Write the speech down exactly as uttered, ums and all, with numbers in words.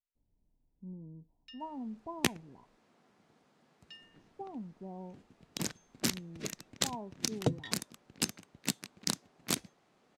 你忘带了。上周你告诉老师